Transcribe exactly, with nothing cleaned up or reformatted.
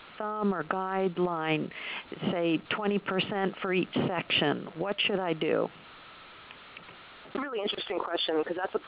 thumb or guideline, say twenty percent for each section, what should I do? It's a really interesting question because that's a